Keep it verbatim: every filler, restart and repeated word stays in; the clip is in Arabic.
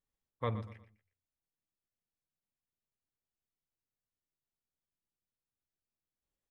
اتفضل.